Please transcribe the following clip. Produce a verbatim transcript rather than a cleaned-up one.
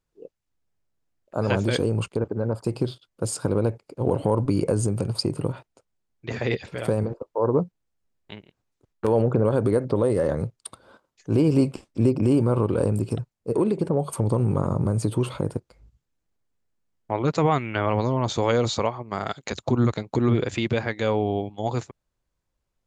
انا ما عنديش اي مشكله في ان انا افتكر، بس خلي بالك هو الحوار بيأزم في نفسيه الواحد. دي حقيقة فعلا. فاهم انت الحوار ده؟ م. اللي هو ممكن الواحد بجد والله يعني، ليه ليه ليه ليه مروا الايام دي كده؟ قول لي كده موقف رمضان ما, ما نسيتوش في حياتك. والله طبعا رمضان وانا صغير الصراحة ما كانت كله كان كله بيبقى فيه بهجة ومواقف